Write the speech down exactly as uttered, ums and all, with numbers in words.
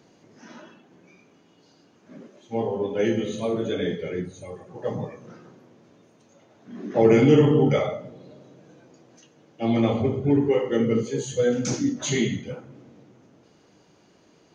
ಸುಮಾರು ಒಂದು ಐದು ಸಾವಿರ ಜನ ಇದ್ದಾರೆ, ಐದು ಸಾವಿರ ಕುಟುಂಬಗಳು. ಅವರೆಲ್ಲರೂ ಕೂಡ ನಮ್ಮನ್ನು ಹೃತ್ಪೂರ್ವಕ ಬೆಂಬಲಿಸಿ ಸ್ವಯಂ ಇಚ್ಛೆಯಿಂದ